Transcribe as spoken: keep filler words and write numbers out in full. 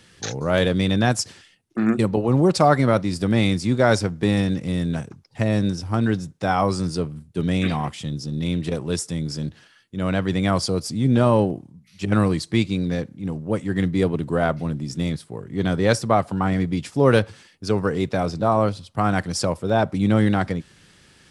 right? I mean, and that's, mm-hmm. you know, but when we're talking about these domains, you guys have been in tens, hundreds, thousands of domain auctions and Namejet listings and, you know, and everything else. So it's, you know, generally speaking that, you know, what you're going to be able to grab one of these names for. You know, the Estabot from Miami Beach, Florida is over eight thousand dollars. It's probably not going to sell for that, but you know, you're not going to